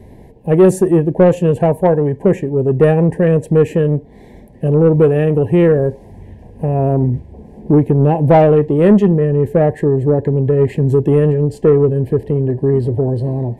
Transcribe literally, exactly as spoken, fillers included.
I guess the, the question is, how far do we push it with a down transmission and a little bit of angle here? Um, we can not violate the engine manufacturer's recommendations that the engine stay within fifteen degrees of horizontal.